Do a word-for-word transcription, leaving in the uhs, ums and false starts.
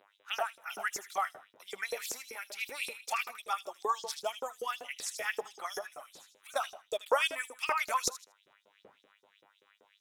Hi, I'm Richard Clark, and you may have seen me on T V talking about the world's number one expandable garden hose. Well, the brand new Pocket Hose